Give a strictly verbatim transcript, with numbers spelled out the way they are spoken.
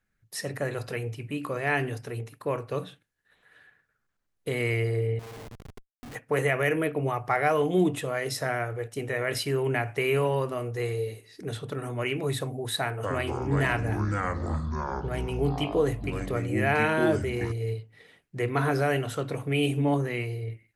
cerca de los treinta y pico de años, treinta y cortos, eh, después de haberme como apagado mucho a esa vertiente de haber sido un ateo donde nosotros nos morimos y somos gusanos, no hay nada, no hay ningún tipo de espiritualidad, de, de más allá de nosotros mismos, de